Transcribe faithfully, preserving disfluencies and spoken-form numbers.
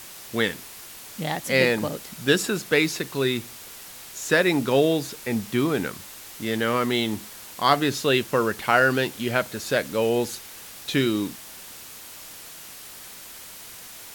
win. Yeah, it's a and good quote. This is basically setting goals and doing them. You know, I mean, obviously for retirement, you have to set goals to